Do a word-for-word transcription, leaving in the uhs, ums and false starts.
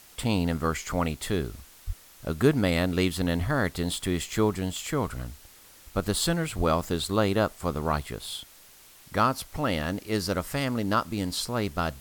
fourteen and verse twenty-two. A good man leaves an inheritance to his children's children, but the sinner's wealth is laid up for the righteous. God's plan is that a family not be enslaved by